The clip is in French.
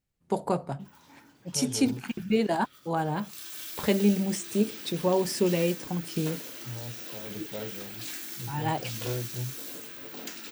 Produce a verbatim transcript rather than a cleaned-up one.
Pourquoi pas? Une Ouais, petite île j'avoue. privée là, voilà, près de l'île Moustique, tu vois, au soleil, tranquille. Ouais, c'est ça, les plages, euh, les plages Voilà. tombent là et tout.